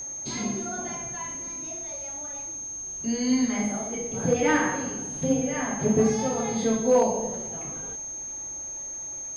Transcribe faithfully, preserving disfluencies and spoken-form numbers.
Hum, mas será? Será que a pessoa que jogou